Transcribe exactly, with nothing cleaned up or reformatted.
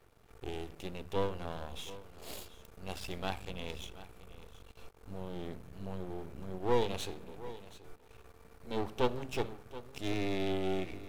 eh, tiene todas unos, unas imágenes muy, muy, muy buenas. Me gustó mucho que